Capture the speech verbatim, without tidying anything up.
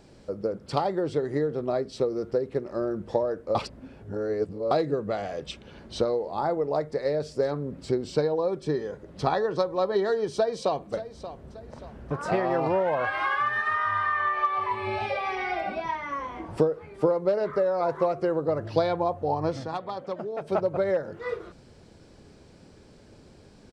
The Tigers are here tonight so that they can earn part of the Tiger badge. So I would like to ask them to say hello to you. Tigers, let, let me hear you say something. Say something. Say something. Let's hear uh, your roar. For, for a minute there, I thought they were going to clam up on us. How about the wolf and the bear?